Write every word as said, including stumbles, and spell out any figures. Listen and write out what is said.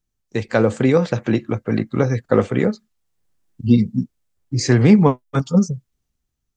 Escalofríos, las, peli- las películas de Escalofríos. Y, y es el mismo, entonces.